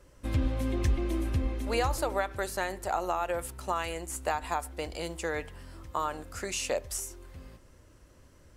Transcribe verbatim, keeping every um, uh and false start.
We also represent a lot of clients that have been injured on cruise ships.